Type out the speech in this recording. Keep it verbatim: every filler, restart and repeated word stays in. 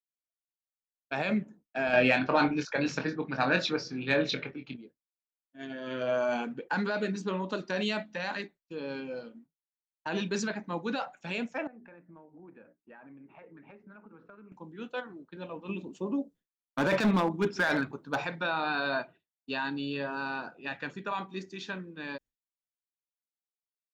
فاهم؟ آه يعني طبعا لسه كان لسه فيسبوك ما اتعملتش، بس اللي هي الشركات الكبيره. آه اما بقى بالنسبه للنقطه الثانيه بتاعت آه هل البذره كانت موجوده؟ فهي فعلا كانت موجوده، يعني من حي... من حيث ان انا كنت بستخدم الكمبيوتر وكده، لو ده اللي تقصده فده كان موجود فعلا. كنت بحب آه يعني آه يعني كان في طبعا بلاي ستيشن